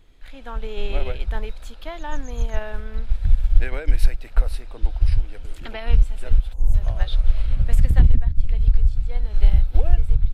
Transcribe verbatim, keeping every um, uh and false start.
Pris dans les, ouais, ouais. dans les petits cas là, mais... Euh... Et ouais, mais ça a été cassé comme beaucoup de choses. Il y a, il y a, ah bah oui, ça c'est dommage. Parce que ça fait partie de la vie quotidienne des, ouais. des épluchures.